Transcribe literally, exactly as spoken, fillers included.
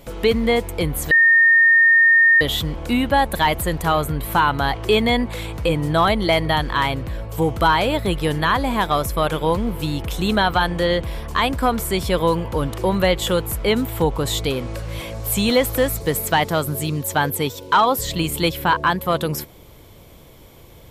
bindet inzwischen über dreizehntausend FarmerInnen in neun Ländern ein, wobei regionale Herausforderungen wie Klimawandel, Einkommenssicherung und Umweltschutz im Fokus stehen. Ziel ist es, bis zweitausendsiebenundzwanzig ausschließlich verantwortungsvoll